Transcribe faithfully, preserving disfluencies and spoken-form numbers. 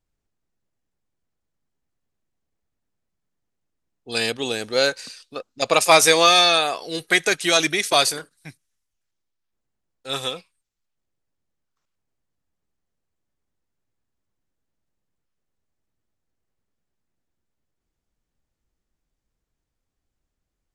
Lembro, lembro. É, dá pra fazer uma, um pentakill ali bem fácil, né? Aham.